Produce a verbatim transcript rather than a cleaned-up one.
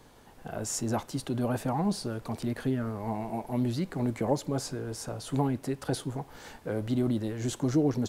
à ses artistes de référence quand il écrit en, en, en musique. En l'occurrence, moi, ça a souvent été, très souvent, euh, Billie Holiday, jusqu'au jour où je me